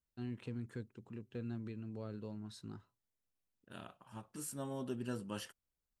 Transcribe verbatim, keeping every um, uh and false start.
ülkemin köklü kulüplerinden birinin bu halde olmasına. Ya, haklısın ama o da biraz başka.